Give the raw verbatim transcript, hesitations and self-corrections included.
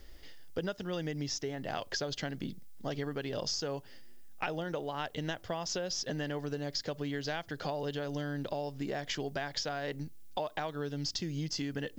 but nothing really made me stand out because I was trying to be like everybody else. So I learned a lot in that process. And then over the next couple of years after college, I learned all of the actual backside algorithms to YouTube, and it